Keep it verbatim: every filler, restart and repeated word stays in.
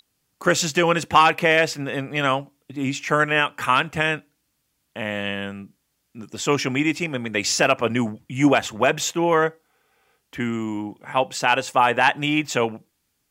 Chris is doing his podcast, and, and you know, he's churning out content. And the social media team, I mean, they set up a new U S web store to help satisfy that need. So